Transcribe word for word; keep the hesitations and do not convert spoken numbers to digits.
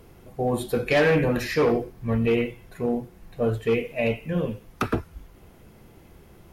hosts the Gary Null Show Monday through Thursday at noon.